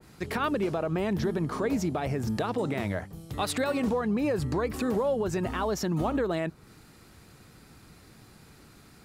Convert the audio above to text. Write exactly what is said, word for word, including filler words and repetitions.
The comedy about a man driven crazy by his doppelganger. Australian-born Mia's breakthrough role was in Alice in Wonderland.